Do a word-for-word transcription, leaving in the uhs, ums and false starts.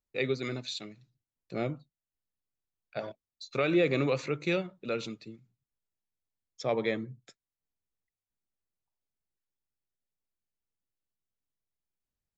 اي جزء منها في الشمال. تمام. آه، استراليا، جنوب افريقيا، الارجنتين. صعبه جامد.